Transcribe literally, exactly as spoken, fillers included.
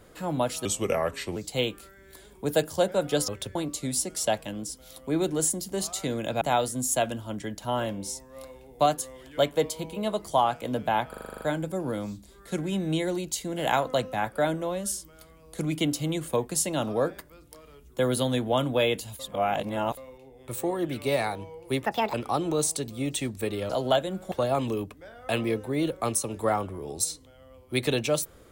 how much this would actually take. With a clip of just two point two six seconds, we would listen to this tune about one thousand seven hundred times. But, like the ticking of a clock in the background of a room, could we merely tune it out like background noise? Could we continue focusing on work? There was only one way to... Before we began, we prepared an unlisted YouTube video, eleven play on loop, and we agreed on some ground rules. We could adjust